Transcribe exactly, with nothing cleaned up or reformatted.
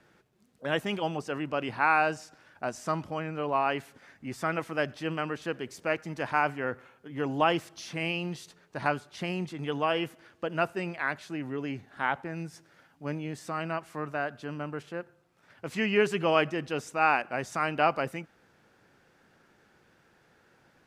And I think almost everybody has at some point in their life. You signed up for that gym membership expecting to have your, your life changed, to have change in your life, but nothing actually really happens when you sign up for that gym membership. A few years ago, I did just that. I signed up, I think,